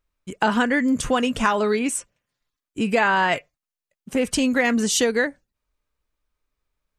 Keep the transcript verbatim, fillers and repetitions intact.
one hundred twenty calories. You got fifteen grams of sugar.